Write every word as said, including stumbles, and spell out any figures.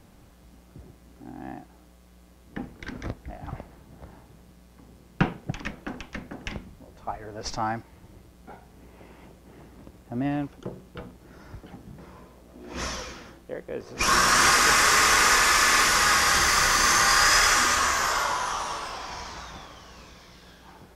Alright. Yeah. A little tighter this time. Come in. There it goes.